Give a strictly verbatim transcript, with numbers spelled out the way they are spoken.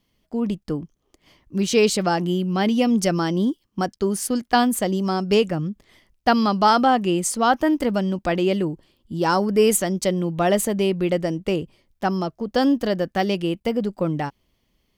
ಕೂಡಿತ್ತು. ವಿಶೇಷವಾಗಿ ಮರಿಯಮ್ ಜಮಾನಿ ಮತ್ತು ಸುಲ್ತಾನ್ ಸಲೀಮಾ ಬೇಗಂ ತಮ್ಮ ಬಾಬಾಗೆ ಸ್ವಾತಂತ್ರ್ಯವನ್ನು ಪಡೆಯಲು ಯಾವುದೇ ಸಂಚನ್ನು ಬಳಸದೆ ಬಿಡದಂತೆ ತಮ್ಮ ಕುತಂತ್ರದ ತಲೆಗೆ ತೆಗೆದುಕೊಂಡ.